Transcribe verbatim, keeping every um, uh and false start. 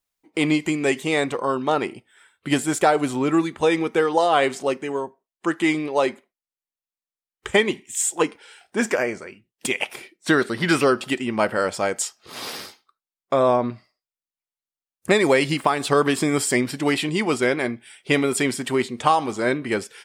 anything they can to earn money. Because this guy was literally playing with their lives like they were freaking, like, pennies. Like, this guy is a dick. Seriously, he deserved to get eaten by parasites. Um... Anyway, he finds her basically in the same situation he was in, and him in the same situation Tom was in, because